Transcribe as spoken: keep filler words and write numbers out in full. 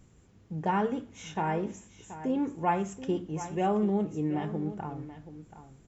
Garlic Chives Steamed Rice Cake is well known in my hometown